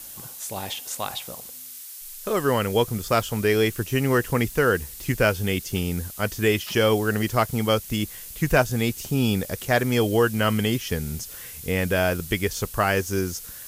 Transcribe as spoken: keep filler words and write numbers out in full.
slash slash film. Hello everyone and welcome to Slash Film Daily for January twenty-third, twenty eighteen. On today's show we're going to be talking about the two thousand eighteen Academy Award nominations and uh, the biggest surprises